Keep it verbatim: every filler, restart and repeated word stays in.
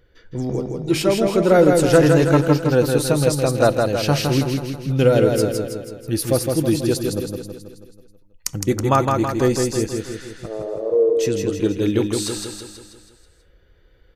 Вот. Душевуха нравится, жареная картошка нравится, все самое стандартное. Шашлык нравится. Из фастфуда, естественно. Биг Мак, Биг Тейсти, чизбургер Делюкс.